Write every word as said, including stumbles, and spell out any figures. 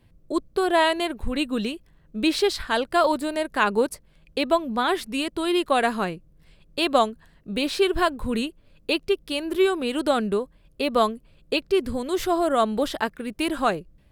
উত্তরায়ণের ঘুড়িগুলি বিশেষ হাল্কা ওজনের কাগজ এবং বাঁশ দিয়ে তৈরি করা হয় এবং বেশিরভাগ ঘুড়ি একটি কেন্দ্রীয় মেরুদণ্ড এবং একটি ধনু সহ রম্বস আকৃতির হয়।